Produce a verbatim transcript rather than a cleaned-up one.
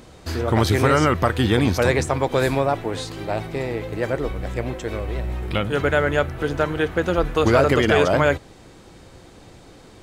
Como si fueran al Parque Jennings. Parece que está un poco de moda, pues la verdad es que quería verlo, porque hacía mucho y no lo veía. Claro. Yo venía a presentar mis respetos a todos los que hay aquí.